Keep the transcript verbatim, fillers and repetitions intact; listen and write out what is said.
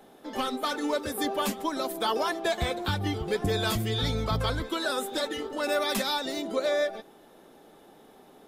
Pan body when me zip and pull off that one the head addy. Me tell her feeling back a little unsteady whenever girl in way.